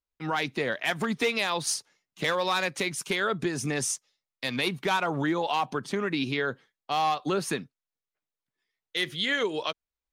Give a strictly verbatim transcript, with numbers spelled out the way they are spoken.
right there. Everything else, Carolina takes care of business, and they've got a real opportunity here. Uh, listen, if you,